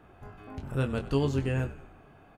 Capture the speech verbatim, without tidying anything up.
And then my doors again.